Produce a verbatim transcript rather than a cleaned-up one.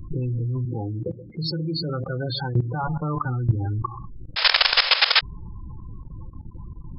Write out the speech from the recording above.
nel mondo che servissero attraverso il tavolo o canale bianco.